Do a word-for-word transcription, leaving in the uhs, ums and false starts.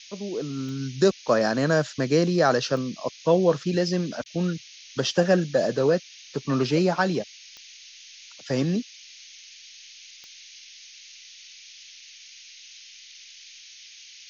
برضه الدقة. يعني أنا في مجالي علشان أتطور فيه لازم أكون بشتغل بأدوات تكنولوجية عالية. فاهمني؟